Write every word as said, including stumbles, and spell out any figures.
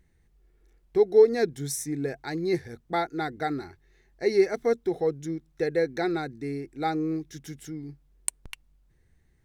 Togo nye du si le anyiehe kpa na Ghana, eye eƒe toxɔdu te ɖe Ghana de la ŋu tututu.